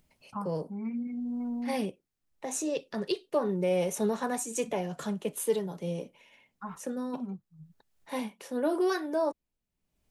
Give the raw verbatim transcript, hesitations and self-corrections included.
結あ、構、うーん。はい。私、あの、一本でその話自体は完結するので、あ、その、いいですね。はい、そのローグワンの